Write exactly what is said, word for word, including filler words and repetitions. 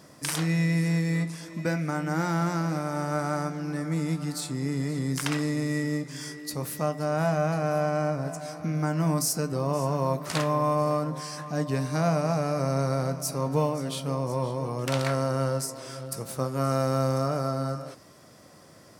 به منم نمیگی چیزی، تو فقط منو صدا کن، اگه حتی با اشاره است، تو فقط